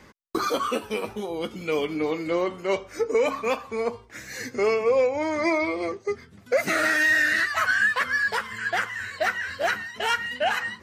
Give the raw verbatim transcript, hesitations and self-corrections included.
Oh, no, no, no, no. Oh, oh, oh.